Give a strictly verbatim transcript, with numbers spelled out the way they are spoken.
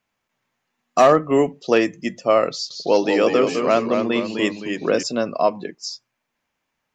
Our group played guitars, while the others randomly hit resonant objects.